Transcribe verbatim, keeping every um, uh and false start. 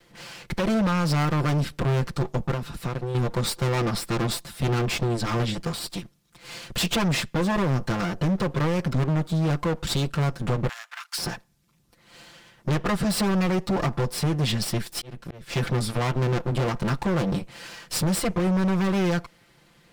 který má zároveň v projektu oprav farního kostela na starost finanční záležitosti. Přičemž pozorovatelé tento projekt hodnotí jako příklad dobré praxe. Neprofesionalitu a pocit, že si v církvi všechno zvládneme udělat na koleni, jsme si pojmenovali jako